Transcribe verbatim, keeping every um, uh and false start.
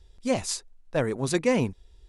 Yes, there it was again.